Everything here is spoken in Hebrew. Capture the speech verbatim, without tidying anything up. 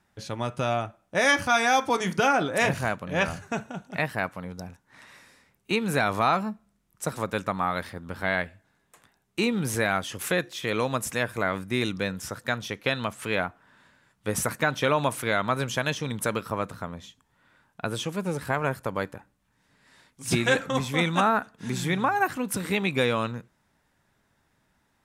שמעת, איך היה פה נבדל? איך היה פה נבדל? איך היה פה נבדל? אם זה עבר, צריך לבטל את המערכת בחיי. אם זה השופט שלא מצליח להבדיל בין שחקן שכן מפריע ושחקן שלא מפריע, מה זה משנה שהוא נמצא ברחבת החמש? אז השופט הזה חייב ללכת הביתה. כי בשביל מה, בשביל מה אנחנו צריכים היגיון?